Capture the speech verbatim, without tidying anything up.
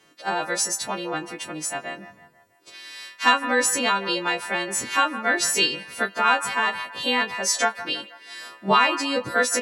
uh, verses twenty-one through twenty-seven. Have mercy on me, my friends. Have mercy, for God's hand has struck me. Why do you persecute